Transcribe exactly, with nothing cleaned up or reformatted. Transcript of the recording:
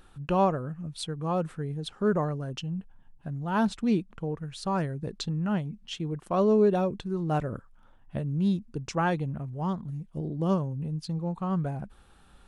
daughter of Sir Godfrey has heard our legend, and last week told her sire that tonight she would follow it out to the letter and meet the dragon of Wantley alone in single combat.